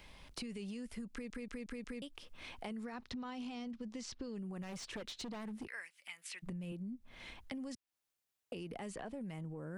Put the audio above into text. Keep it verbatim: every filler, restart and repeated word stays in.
To the youth who pre pre pre pre pre and wrapped my hand with the spoon when I stretched it out of the earth, answered the maiden, and was made as other men were.